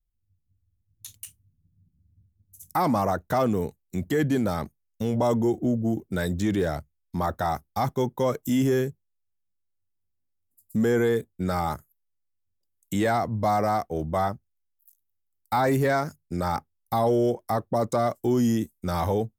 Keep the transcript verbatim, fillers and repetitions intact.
A maara Kano nke dị na mgbago ugwu Naịjirịa maka akụkọ ihe mere na ya bara ụba, ahịhịa na-awụ akpata oyi n'ahụ.